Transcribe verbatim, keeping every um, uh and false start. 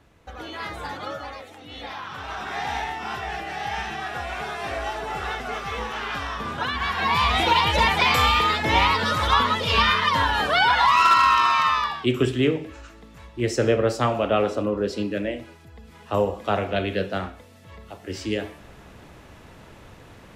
Ikus liu, ia celebração badala sanur resindane, hau karagali datang, aprecia.